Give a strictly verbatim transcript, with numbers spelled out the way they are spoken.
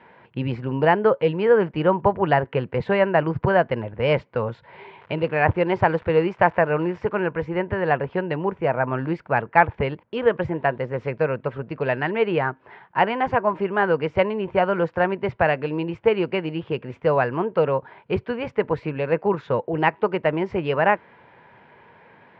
y vislumbrando el miedo del tirón popular que el P S O E andaluz pueda tener de estos. En declaraciones a los periodistas tras reunirse con el presidente de la región de Murcia, Ramón Luis Valcárcel, y representantes del sector hortofrutícola en Almería, Arenas ha confirmado que se han iniciado los trámites para que el ministerio que dirige Cristóbal Montoro estudie este posible recurso, un acto que también se llevará